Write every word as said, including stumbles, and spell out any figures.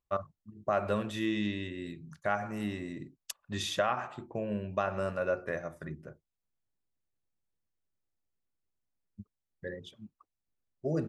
Um empadão de carne de charque com banana da terra frita. Diferente. Pô,